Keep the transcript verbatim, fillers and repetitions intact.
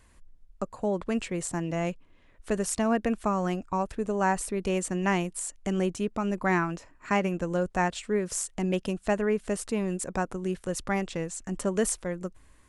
a cold, wintry Sunday, for the snow had been falling all through the last three days and nights, and lay deep on the ground, hiding the low thatched roofs and making feathery festoons about the leafless branches, until Lisford looked